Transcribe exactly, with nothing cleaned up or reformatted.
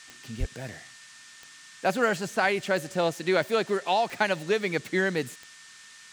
can get better. That's what our society tries to tell us to do. I feel like we're all kind of living a pyramid.